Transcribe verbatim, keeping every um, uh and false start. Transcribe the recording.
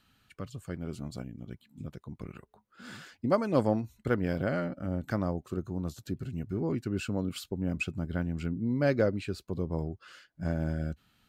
Bardzo fajne rozwiązanie na, taki, na taką porę roku. I mamy nową premierę kanału, którego u nas do tej pory nie było i tobie, Szymon, już wspomniałem przed nagraniem, że mega mi się spodobał